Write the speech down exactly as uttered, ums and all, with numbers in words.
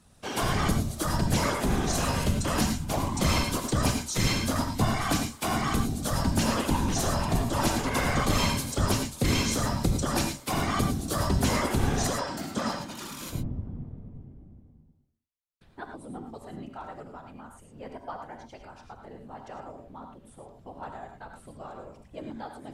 Նա ուզում եմ խոսել մի կարևոր բանի մասին։ Եթե պատրաստ չեք աշխատել վաճառող, մատուցող, խոհարար, տաքսո վարորդ եւ մտածում եք